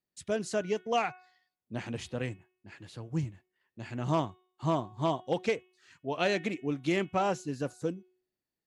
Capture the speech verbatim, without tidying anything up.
سبنسر يطلع نحن اشترينا، نحن سوينا، نحن ها ها ها اوكي. واي اجري. والجيم باس از ا